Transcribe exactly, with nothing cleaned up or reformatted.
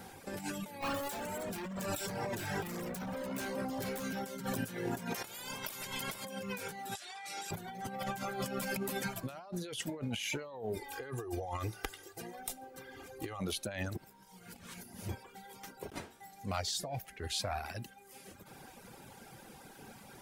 Now, I just wouldn't show everyone, you understand, my softer side.